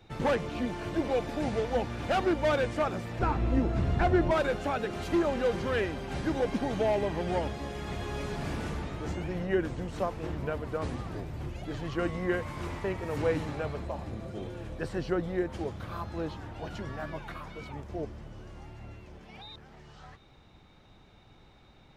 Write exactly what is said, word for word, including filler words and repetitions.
break you. You're going to prove them wrong. Everybody that tried to stop you, everybody that tried to kill your dream, you're going to prove all of them wrong. This is the year to do something you've never done before. This is your year to think in a way you've never thought before. This is your year to accomplish what you've never accomplished before.